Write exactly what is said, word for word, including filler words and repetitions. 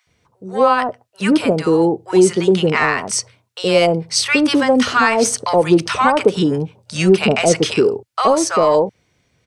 What you can do with linking ads and three different types of retargeting you can execute. Also,